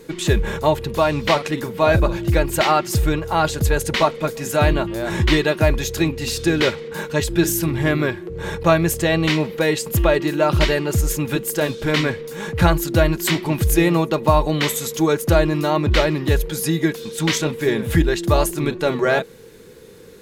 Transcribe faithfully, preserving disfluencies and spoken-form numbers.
Auf den Beinen wackelige Weiber. Die ganze Art ist für den Arsch, als wärst du Buttplug-Designer. Yeah. Jeder Reim durchdringt die Stille, reicht bis zum Himmel. Bei mir Standing Ovations, bei dir Lacher, denn das ist ein Witz, dein Pimmel. Kannst du deine Zukunft sehen oder warum musstest du als deinen Namen deinen jetzt besiegelten Zustand wählen? Vielleicht warst du mit deinem Rap